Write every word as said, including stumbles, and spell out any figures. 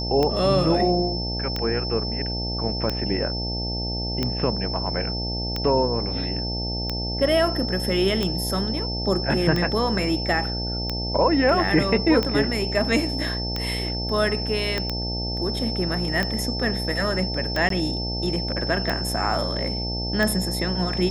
O Ay. nunca poder dormir con facilidad. Insomnio más o menos. Todos los días. Creo que preferiría el insomnio porque me puedo medicar. Oh, ya, Claro, ok, puedo tomar ok. medicamentos. Porque, pucha, es que imagínate, es súper feo despertar y, y despertar cansado. Es una sensación horrible.